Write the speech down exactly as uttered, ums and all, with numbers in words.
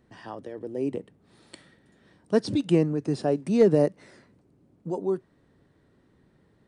how they're related. Let's begin with this idea that what we're